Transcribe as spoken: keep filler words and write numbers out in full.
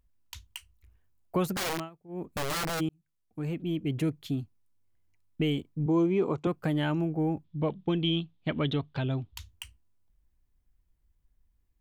kosgal mako no wari o hebi be jokki be bo wi o tokka nyamugo babbodi heba jokka law